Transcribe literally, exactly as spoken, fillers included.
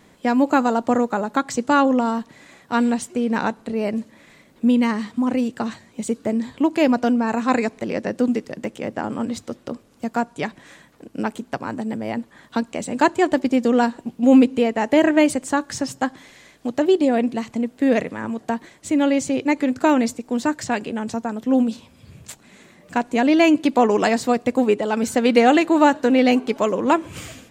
Ja mukavalla porukalla kaksi Paulaa, Anna-Stiina, Adrien, minä, Marika ja sitten lukematon määrä harjoittelijoita ja tuntityöntekijöitä on onnistuttu. Ja Katja nakittamaan tänne meidän hankkeeseen. Katjalta piti tulla, mummit tietää, terveiset Saksasta, mutta video ei nyt lähtenyt pyörimään. Mutta siinä olisi näkynyt kauniisti, kun Saksaankin on satanut lumi. Katja oli lenkkipolulla, jos voitte kuvitella, missä video oli kuvattu, niin lenkkipolulla.